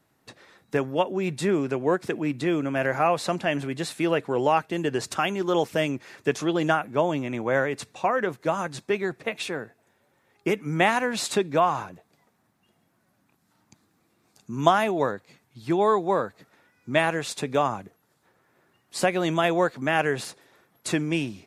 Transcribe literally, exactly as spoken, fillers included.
that what we do, the work that we do, no matter how sometimes we just feel like we're locked into this tiny little thing that's really not going anywhere, it's part of God's bigger picture. It matters to God. My work, your work, matters to God. Secondly, my work matters to me.